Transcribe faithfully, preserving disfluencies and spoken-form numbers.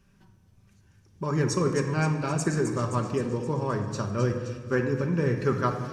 Bảo hiểm xã hội Việt Nam đã xây dựng và hoàn thiện bộ câu hỏi trả lời về những vấn đề thường gặp